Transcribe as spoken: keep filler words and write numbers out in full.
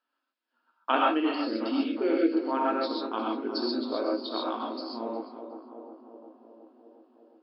Administrative Gefordert zum Amt bzw. zur Amtshauptmann.